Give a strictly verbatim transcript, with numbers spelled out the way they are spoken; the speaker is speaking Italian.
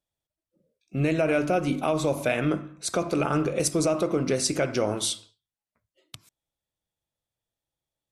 Nella realtà di House of M, Scott Lang è sposato con Jessica Jones.